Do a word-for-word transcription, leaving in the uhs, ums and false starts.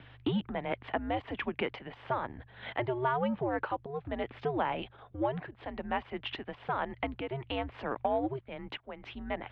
eight minutes a message would get to the sun, and allowing for a couple of minutes delay, one could send a message to the sun and get an answer all within twenty minutes.